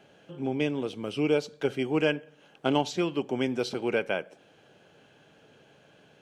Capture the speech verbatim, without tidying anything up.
En tot moment les mesures que figuren en el seu document de seguretat.